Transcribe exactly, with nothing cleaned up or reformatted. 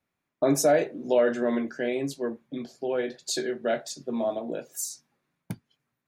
On site, large Roman cranes were employed to erect the monoliths.